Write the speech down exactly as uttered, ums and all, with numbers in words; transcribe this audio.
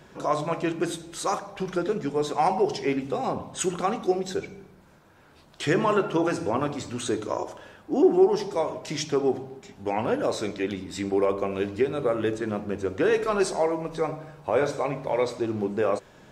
Կազմակերպեց սա թուրքական գյուղասի ամբողջ էլիտան սուլտանի կողմից էր։ Քեմալը թողեց բանակից դուրս եկավ ու որոշ քիչ թվով բաներ, ասենք էլի զինվորականներ, գեներալ, լեյտենանտ մեծան, գերեքան այս արևմտյան Հայաստանի տարածքների մոտ դե